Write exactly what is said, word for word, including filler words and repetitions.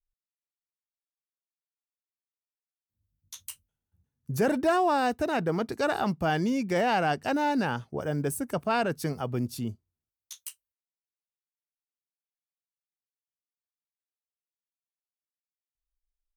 Jar dawa tana da matuƙar amfani ga yara ƙanana waɗanda suka fara cin abinci.